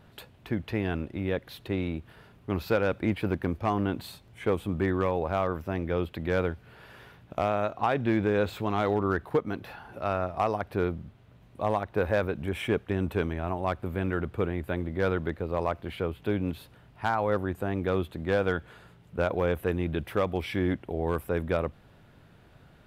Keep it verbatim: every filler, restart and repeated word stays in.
two ten E X T. We're going to set up each of the components, show some B-roll, how everything goes together. Uh, I do this when I order equipment. Uh, I like to I like to have it just shipped in to me. I don't like the vendor to put anything together because I like to show students how everything goes together. That way, if they need to troubleshoot or if they've got a